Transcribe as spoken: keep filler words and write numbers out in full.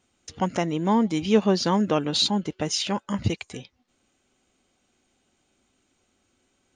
Spontanément, des virusomes dans le sang des patients infectés.